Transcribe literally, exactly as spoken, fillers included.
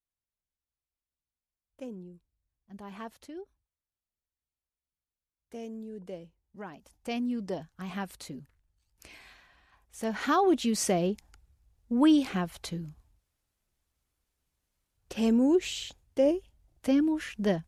Tenho. And I have to? Tenho de. Right. Tenho de. I have to. So how would you say we have to? Temos de. Temos de.